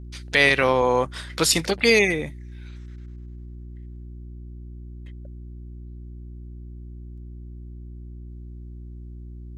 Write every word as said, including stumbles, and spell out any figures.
Pero, pues siento que,